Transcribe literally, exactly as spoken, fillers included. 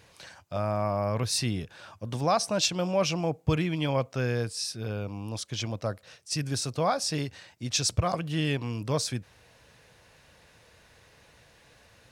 Росії. От, власне, чи ми можемо порівнювати, ну, скажімо так, ці дві ситуації, і чи справді досвід